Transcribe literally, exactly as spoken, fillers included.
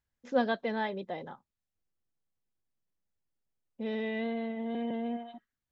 繋がってないみたいな。へえ。